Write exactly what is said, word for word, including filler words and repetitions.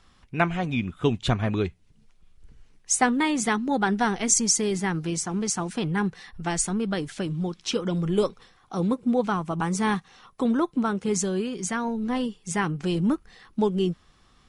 năm hai nghìn không trăm hai mươi. Sáng nay, giá mua bán vàng ét gi xê giảm về sáu mươi sáu phẩy năm và sáu mươi bảy phẩy một triệu đồng một lượng ở mức mua vào và bán ra. Cùng lúc, vàng thế giới giao ngay giảm về mức một nghìn